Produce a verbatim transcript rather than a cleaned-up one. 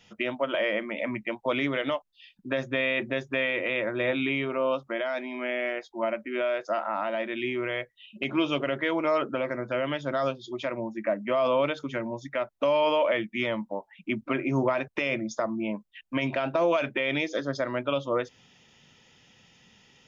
tiempo, en mi, en mi tiempo libre, ¿no? Desde, desde eh, leer libros, ver animes, jugar actividades a- a- al aire libre. Incluso creo que uno de los que no te había mencionado es escuchar música. Yo adoro escuchar música todo el tiempo y, pl- y jugar tenis también. Me encanta jugar tenis, especialmente los jueves